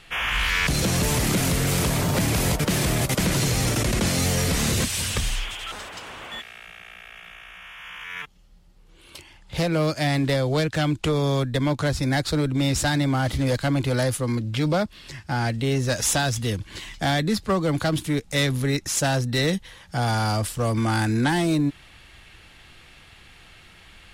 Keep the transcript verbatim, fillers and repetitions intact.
Hello and uh, welcome to Democracy in Action with me, Sani Martin. We are coming to you live from Juba uh, this uh, Thursday. Uh, this program comes to you every Thursday uh, from uh, nine